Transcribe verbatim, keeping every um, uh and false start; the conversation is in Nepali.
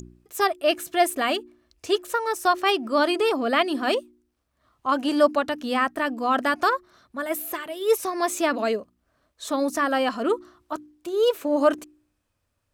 अमृतसर एक्सप्रेसलाई ठिकसँग सफाइ गरिँदै होला नि है? अघिल्लो पटक यात्रा गर्दा त मलाई साह्रै समस्या भयो। शौचालयहरू अति फोहोर थिए।